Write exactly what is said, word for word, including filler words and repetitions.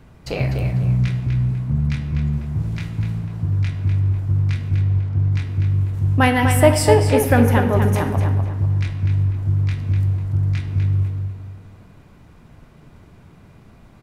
Share. My next section is from temple to temple.